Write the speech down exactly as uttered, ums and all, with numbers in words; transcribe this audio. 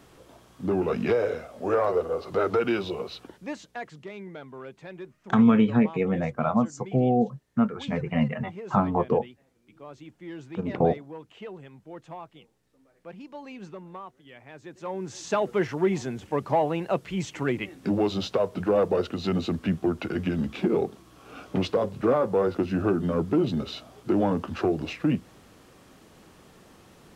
They were like, yeah, we are that. That, that is us. あんまり早く読めないから、まずそこをなんとかしないといけないんだよね。単語と文法。But he believes the mafia has its own selfish reasons for calling a peace treaty. It wasn't stop the drive-bys because innocent people are getting killed. It was stop the drive-bys because you're hurting our business. They want to control the street.